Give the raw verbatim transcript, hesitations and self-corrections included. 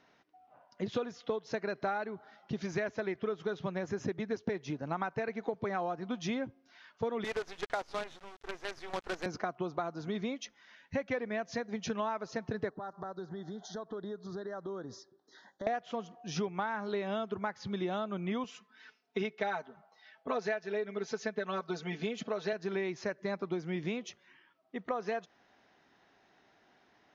e solicitou do secretário que fizesse a leitura das correspondências recebidas e expedidas. Na matéria que compõe a ordem do dia, foram lidas as indicações no trezentos e um a trezentos e quatorze barra dois mil e vinte, requerimento cento e vinte e nove a cento e trinta e quatro barra dois mil e vinte, de autoria dos vereadores Edson, Gilmar, Leandro, Maximiliano, Nilson e Ricardo. Projeto de lei número sessenta e nove barra dois mil e vinte, projeto de lei setenta barra dois mil e vinte e projeto